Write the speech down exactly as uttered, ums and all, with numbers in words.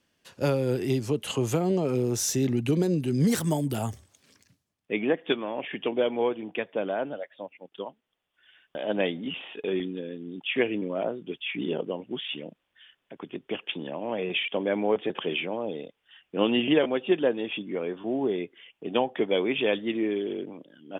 Euh, et votre vin, euh, c'est le domaine de Mirmanda. Exactement. Je suis tombé amoureux d'une Catalane à l'accent chantant, Anaïs, une, une tuérinoise de Tuire dans le Roussillon, à côté de Perpignan. Et je suis tombé amoureux de cette région et, et on y vit la moitié de l'année, figurez-vous. Et, et donc, bah oui, j'ai allié le, ma